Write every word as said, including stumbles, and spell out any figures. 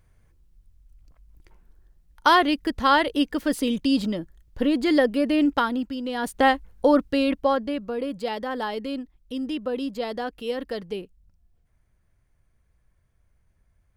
हर इक थाह्‌र इक फैसिलिटीज न फ्रिज लग्गे दे न पानी पीने आस्तै होर पेड़ पौधे बड़े जैदा लाए दे न इं'दी बड़ी जैदा केयर करदे